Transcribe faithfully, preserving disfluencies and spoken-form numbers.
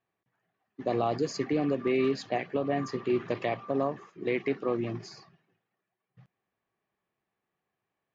The largest city on the bay is Tacloban City, the capital of Leyte Province.